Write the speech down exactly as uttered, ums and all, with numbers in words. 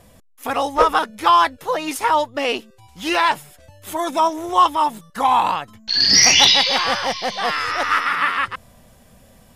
For the love of God, please help me! Yes! For the love of God!